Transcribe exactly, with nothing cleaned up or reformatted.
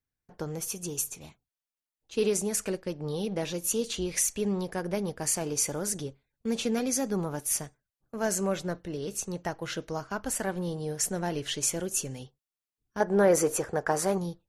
монотонности действия. Через несколько дней даже те, чьих спин никогда не касались розги, начинали задумываться. Возможно, плеть не так уж и плоха по сравнению с навалившейся рутиной. Одно из этих наказаний